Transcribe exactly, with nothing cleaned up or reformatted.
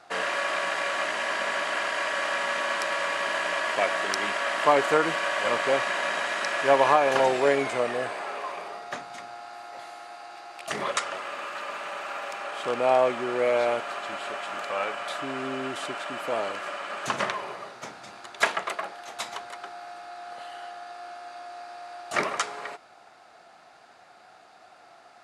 five thirty. five thirty? Yep. Okay. You have a high and low range on there. So now you're at two sixty-five. two sixty-five.